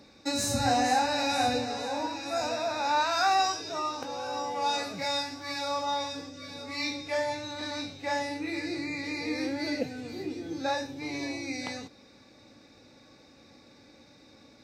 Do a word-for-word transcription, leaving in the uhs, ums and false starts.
الذي